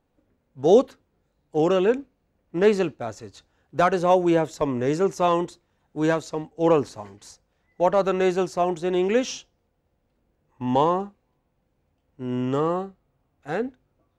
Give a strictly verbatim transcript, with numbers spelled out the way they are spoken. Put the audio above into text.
both oral and nasal passage. That is how we have some nasal sounds, we have some oral sounds. What are the nasal sounds in English? Ma, na and